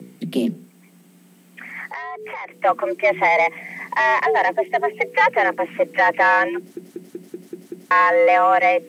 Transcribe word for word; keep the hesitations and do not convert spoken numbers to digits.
Perché? Uh, certo, con piacere. Uh, allora, questa passeggiata è una passeggiata alle ore